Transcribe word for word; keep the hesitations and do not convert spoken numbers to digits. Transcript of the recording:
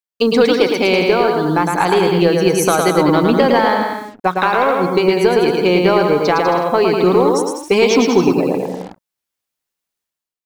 اینطوری که تعدادی مسئله ریاضی ساده به اونا میدادن و قرار بود به ازای تعداد جوابهای درست بهشون پولی بدن.